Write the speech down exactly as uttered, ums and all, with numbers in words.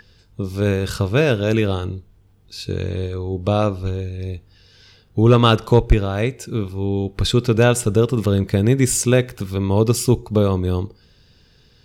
וחבר, אלירן, שהוא בא והוא למד קופירייט, והוא פשוט יודע לסדר את הדברים, כי אני דיסלקט ומאוד עסוק ביום יום.